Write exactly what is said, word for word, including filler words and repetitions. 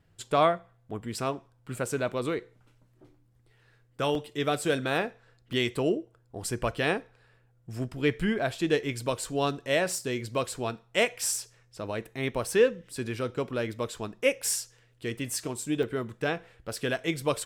producteur, moins puissante, plus facile à produire. Donc, éventuellement, bientôt, on ne sait pas quand, vous ne pourrez plus acheter de Xbox One S, de Xbox One X. Ça va être impossible. C'est déjà le cas pour la Xbox One X, qui a été discontinuée depuis un bout de temps, parce que la Xbox